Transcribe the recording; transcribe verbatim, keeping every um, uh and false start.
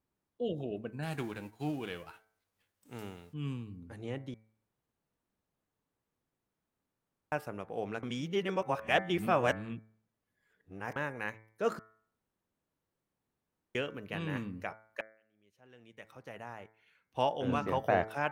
โอ้โหมันน่าดูทั้งคู่เลยว่ะอืมอืมอันนี้ดีสำหรับโอมแล้วมีดีได้มากกว่าแกดีฟ้าวัดนักมากนะก็คือเยอะเหมือนกันนะกับการแอนิเมชั่นเรื่องนี้แต่เข้าใจได้เพราะโอมว่าเขาคงคาด